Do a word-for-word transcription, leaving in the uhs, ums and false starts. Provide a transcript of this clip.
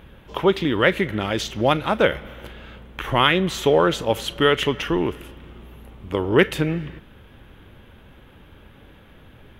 quickly recognized one other prime source of spiritual truth: the written